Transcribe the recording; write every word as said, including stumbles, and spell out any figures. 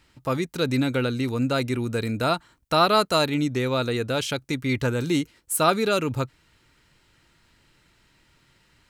ಪವಿತ್ರ ದಿನಗಳಲ್ಲಿ ಒಂದಾಗಿರುವುದರಿಂದ ತಾರಾತಾರಿಣಿ ದೇವಾಲಯದ ಶಕ್ತಿ ಪೀಠದಲ್ಲಿ ಸಾವಿರಾರು ಭಕ್ತರು